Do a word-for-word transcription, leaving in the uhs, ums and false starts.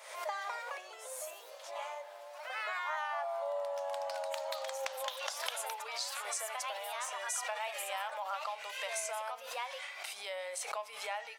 Oui, je trouvais ça une expérience super agréable. On rencontre d'autres personnes. C'est convivial. Puis euh, c'est convivial.